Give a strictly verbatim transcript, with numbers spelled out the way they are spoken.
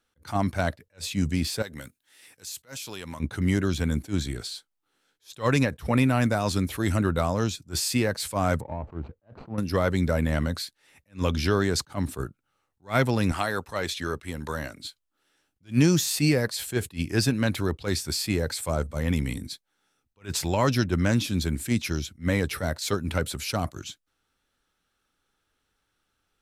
compact S U V segment, especially among commuters and enthusiasts. Starting at twenty-nine thousand three hundred dollars, the C X five offers excellent driving dynamics and luxurious comfort, rivaling higher-priced European brands. The new C X fifty isn't meant to replace the C X five by any means, but its larger dimensions and features may attract certain types of shoppers.